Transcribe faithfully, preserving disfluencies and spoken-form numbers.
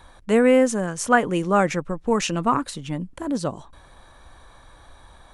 There is a slightly larger proportion of oxygen, that is all.